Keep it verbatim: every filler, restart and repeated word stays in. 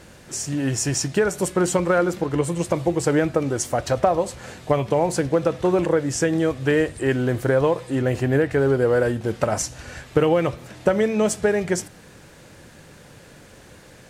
Si, si siquiera estos precios son reales, porque los otros tampoco se veían tan desfachatados cuando tomamos en cuenta todo el rediseño del enfriador y la ingeniería que debe de haber ahí detrás. Pero bueno, también no esperen que